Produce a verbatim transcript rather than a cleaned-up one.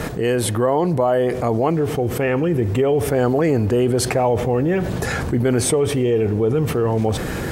is grown by a wonderful family, the Gill family in Davis, California. We've been associated with them for almost